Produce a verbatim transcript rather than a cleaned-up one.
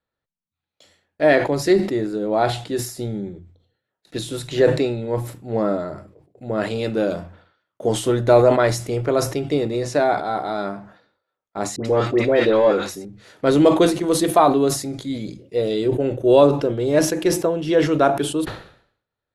É, com certeza. Eu acho que assim, as pessoas que já têm uma, uma, uma renda consolidada há mais tempo, elas têm tendência a, a, a se manter melhor, assim. Mas uma coisa que você falou, assim, que é, eu concordo também, é essa questão de ajudar pessoas.